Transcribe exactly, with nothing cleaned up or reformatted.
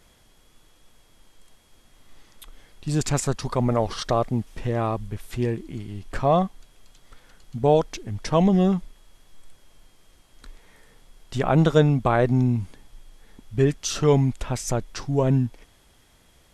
Diese Tastatur kann man auch starten per Befehl E E K. Board im Terminal. Die anderen beiden Bildschirmtastaturen